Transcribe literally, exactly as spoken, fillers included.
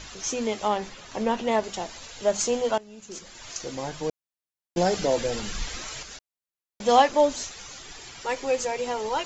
I've seen it on, I'm not going to advertise, but I've seen it on YouTube. The microwave light bulb in them. The light bulbs, microwaves already have a light